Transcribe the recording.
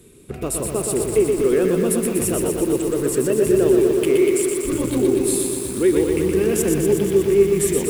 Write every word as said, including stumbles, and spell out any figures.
Paso a paso, el programa más utilizado por los profesionales del audio, que es Pro Tools. Luego entrarás al módulo de edición.